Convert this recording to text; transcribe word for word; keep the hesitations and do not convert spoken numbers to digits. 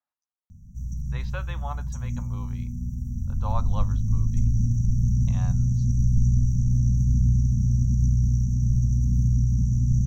They said they wanted to make a movie, a dog lovers movie, and